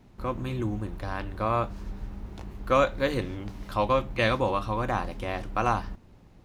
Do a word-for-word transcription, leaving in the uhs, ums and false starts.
ก็ไม่รู้เหมือนกันก็ก็ก็เห็นเขาก็แกก็บอกว่าเขาก็ด่าแต่แกถูกปะล่ะ